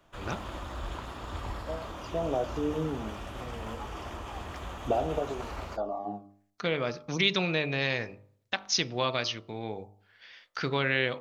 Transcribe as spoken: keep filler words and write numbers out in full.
맞나? 기억나지? 음, 많이 가지고 있잖아. 그래, 맞아. 우리 동네는 딱지 모아가지고, 그거를